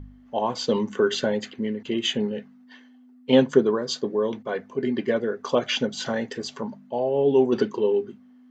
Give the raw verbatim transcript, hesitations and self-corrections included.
awesome for science communication and for the rest of the world by putting together a collection of scientists from all over the globe